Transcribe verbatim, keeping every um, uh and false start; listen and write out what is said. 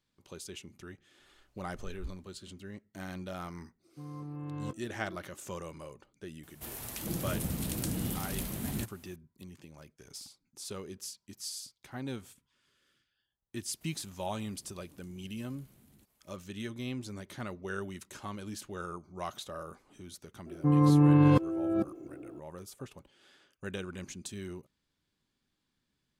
PlayStation three. When I played it, it was on the PlayStation three, and um, it had like a photo mode that you could do, but I, I never did anything like this. So it's it's kind of it speaks volumes to like the medium of video games and like kind of where we've come, at least where Rockstar, who's the company that makes Red Dead Revolver, Red Dead Revolver, that's the first one, Red Dead Redemption two,